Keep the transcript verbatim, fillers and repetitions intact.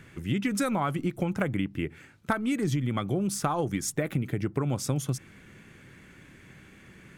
covid dezenove e contra a gripe. Tamires de Lima Gonçalves, técnica de promoção social.